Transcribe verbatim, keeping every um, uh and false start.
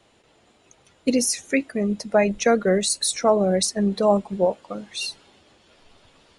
It is frequented by joggers, strollers and dog walkers.